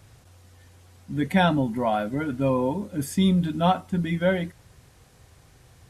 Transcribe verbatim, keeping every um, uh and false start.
The camel-driver, though, seemed not to be very